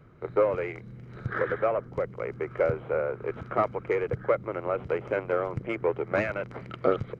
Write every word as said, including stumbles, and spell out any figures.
facility will develop quickly because uh, it's complicated equipment unless they send their own people to man it. Uh,